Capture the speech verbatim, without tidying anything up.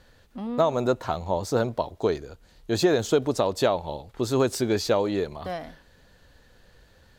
嗯、那我们的糖哈是很宝贵的，有些人睡不着觉哈，不是会吃个宵夜吗？对。